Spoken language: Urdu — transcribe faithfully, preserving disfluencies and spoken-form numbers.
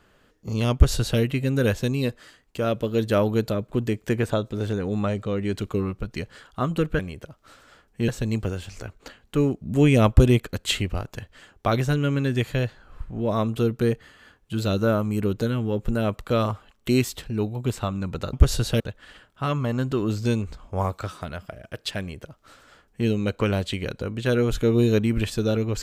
یہاں پر سوسائٹی کے اندر ایسا نہیں ہے کہ آپ اگر جاؤ گے تو آپ کو دیکھتے کے ساتھ پتہ چلے او مائی گاڈ یہ تو کروڑ پتی ہے. عام طور پہ نہیں تھا, یہ ایسا نہیں پتہ چلتا. تو وہ یہاں پر ایک اچھی بات ہے. پاکستان میں میں نے دیکھا ہے وہ عام طور پہ جو زیادہ امیر ہوتا ہے نا وہ اپنا آپ کا ٹیسٹ لوگوں کے سامنے بتاتا. پر سوسائٹی ہاں میں نے تو اس دن وہاں کا کھانا کھایا, اچھا نہیں تھا, یہ تو میں کلاچی گیا تھا, بیچارے اس کا کوئی غریب رشتہ دار کو